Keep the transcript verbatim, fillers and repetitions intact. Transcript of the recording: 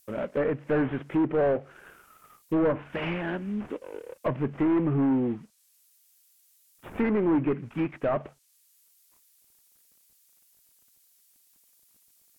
It's, there's just people who are fans of the team who seemingly get geeked up